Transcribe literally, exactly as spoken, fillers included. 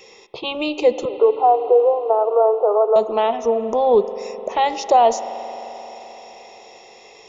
تیمی که تو دو پنجره نقل و انتقالات محروم بود، پنج تا از